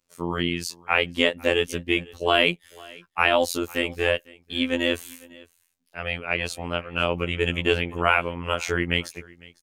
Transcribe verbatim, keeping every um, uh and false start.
referees. I get that it's a big play. I also think that even if, I mean, I guess we'll never know, but even if he doesn't grab him, I'm not sure he makes the